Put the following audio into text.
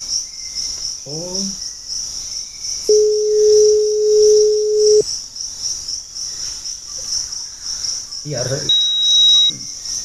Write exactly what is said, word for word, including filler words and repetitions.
Oh. Iya harus